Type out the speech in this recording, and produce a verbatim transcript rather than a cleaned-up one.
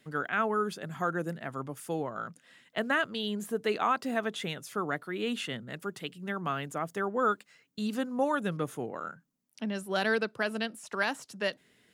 longer hours and harder than ever before. And that means that they ought to have a chance for recreation and for taking their minds off their work even more than before. In his letter, the president stressed that